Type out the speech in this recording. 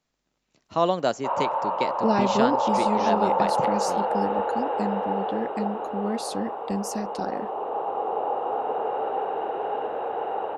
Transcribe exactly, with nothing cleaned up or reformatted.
How long does it take to get to Bishan Street eleven by taxi? Libel is usually expressly political and bolder and coarser than satire.